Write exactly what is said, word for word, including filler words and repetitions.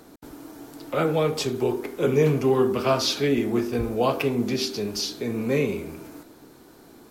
I want to book an indoor brasserie within walking distance in Maine.